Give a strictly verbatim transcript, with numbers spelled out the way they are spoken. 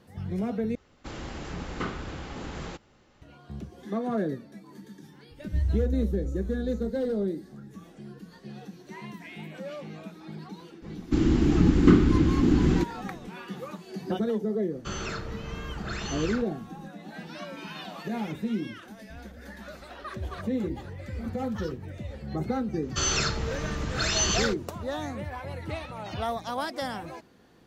Nomás venir. Vamos a ver. ¿Quién dice? ¿Ya tienen listo aquello? Y... ¿Ya está listo aquello? Avenida. Ya, sí. Sí, bastante. Bastante. Sí. Bien. Aguanta.